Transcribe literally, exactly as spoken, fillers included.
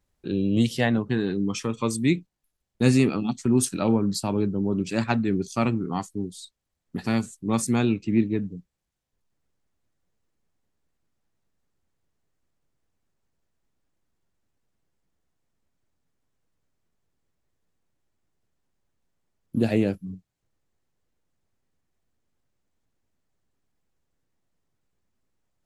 ليك يعني وكده، المشروع الخاص بيك لازم يبقى معاك فلوس في الاول. دي صعبه جدا برضه، مش اي حد بيتخرج بيبقى معاه فلوس، محتاج راس مال كبير جدا. دي حقيقه.